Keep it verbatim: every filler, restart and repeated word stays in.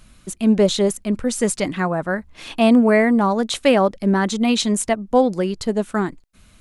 Ambitious and persistent, however, and where knowledge failed, imagination stepped boldly to the front.